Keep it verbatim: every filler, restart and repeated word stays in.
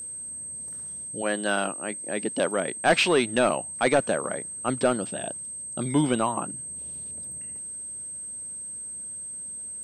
when uh, I, I get that right. Actually, no. I got that right. I'm done with that. I'm moving on.